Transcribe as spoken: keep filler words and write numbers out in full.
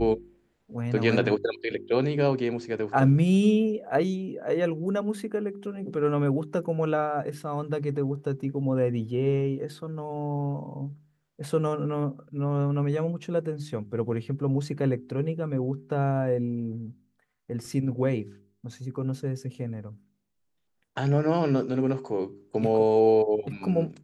¿Tú Buena, qué onda? ¿Te buena. gusta la música electrónica o qué música te A gusta? mí hay, hay alguna música electrónica, pero no me gusta como la, esa onda que te gusta a ti como de D J. Eso no, eso no, no, no, no me llama mucho la atención. Pero por ejemplo, música electrónica me gusta el, el synthwave. No sé si conoces ese género. Ah, no, no, no, no lo conozco. Es, co- Como, es mm, como